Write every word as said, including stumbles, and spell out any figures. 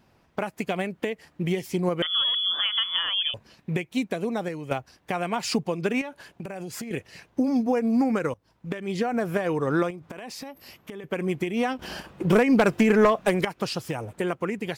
prácticamente diecinueve de quita de una deuda que además supondría reducir un buen número de millones de euros los intereses que le permitirían reinvertirlos en gastos sociales, en la política